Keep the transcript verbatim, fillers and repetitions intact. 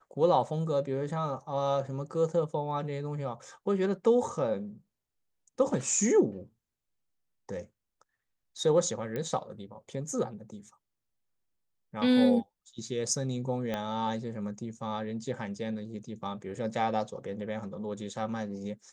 古老风格，比如像呃什么哥特风啊这些东西啊，我觉得都很都很虚无。对，所以我喜欢人少的地方，偏自然的地方。然嗯后一些森林公园啊，一些什么地方啊，人迹罕见的一些地方，比如像加拿大左边这边很多落基山脉这些